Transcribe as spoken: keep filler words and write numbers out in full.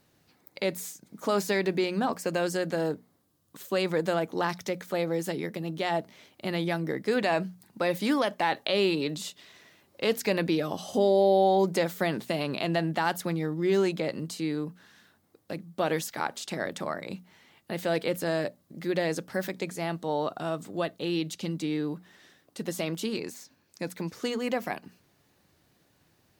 it's closer to being milk. So those are the flavor, the like lactic flavors that you're going to get in a younger Gouda. But if you let that age, it's going to be a whole different thing. And then that's when you're really getting to like butterscotch territory. And I feel like it's a Gouda is a perfect example of what age can do to the same cheese. It's completely different.